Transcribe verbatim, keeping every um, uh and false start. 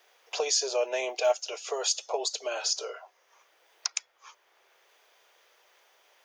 places are named after the first postmaster.